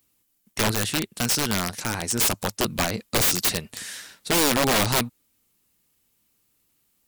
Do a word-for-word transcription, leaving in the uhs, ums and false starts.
掉下去，但是呢，它还是 supported by 二十千，所以如果它